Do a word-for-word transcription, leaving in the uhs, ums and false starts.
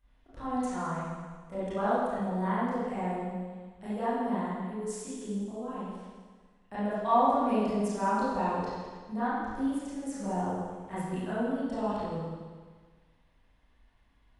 Upon a time there dwelt in the land of Erin a young man who was seeking a wife, and of all the maidens round about none pleased him as well as the only daughter.